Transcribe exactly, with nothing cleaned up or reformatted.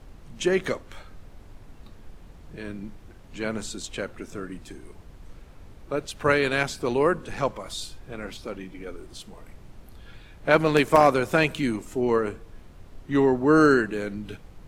Jacob in Genesis chapter thirty-two. Let's pray and ask the Lord to help us in our study together this morning. Heavenly Father, thank you for your word and